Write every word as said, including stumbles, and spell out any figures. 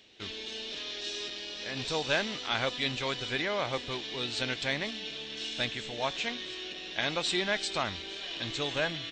Until then, I hope you enjoyed the video. I hope it was entertaining. Thank you for watching, and I'll see you next time. Until then.